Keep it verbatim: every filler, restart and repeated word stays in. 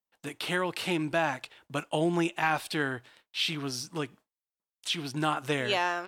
that Carol came back, but only after she was like, she was not there. Yeah.